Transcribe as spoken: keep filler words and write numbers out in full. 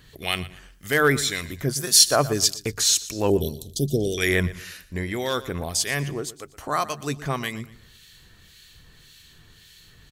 one very soon, because this stuff is exploding, particularly in New York and Los Angeles, but probably coming